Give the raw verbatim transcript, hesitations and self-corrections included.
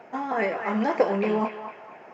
Ah, I, I'm not the only one.